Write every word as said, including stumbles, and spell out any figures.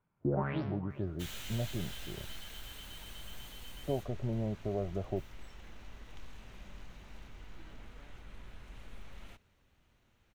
Как вы будете жить на пенсии? То, как меняется ваш доход.